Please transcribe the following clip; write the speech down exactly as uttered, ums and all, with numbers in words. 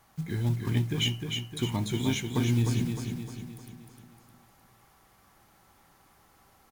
gehören politisch zu Französisch-Polynesien.